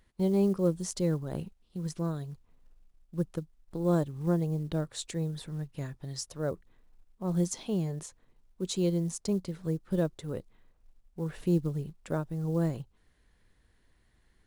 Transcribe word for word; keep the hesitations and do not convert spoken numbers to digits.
In an angle of the stairway he was lying, with the blood running in dark streams from a gap in his throat, while his hands, which he had instinctively put up to it, were feebly dropping away.